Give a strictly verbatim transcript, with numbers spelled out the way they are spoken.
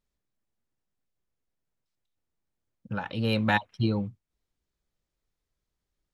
Lại game ba chiêu.